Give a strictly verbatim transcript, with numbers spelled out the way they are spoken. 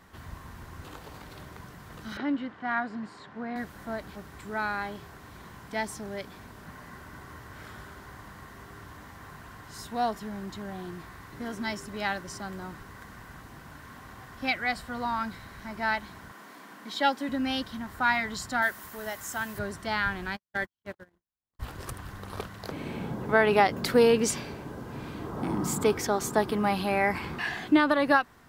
one hundred thousand square foot of dry, desolate, sweltering terrain. Feels nice to be out of the sun though. Can't rest for long. I got a shelter to make and a fire to start before that sun goes down and I start shivering. I've already got twigs and sticks all stuck in my hair. Now that I got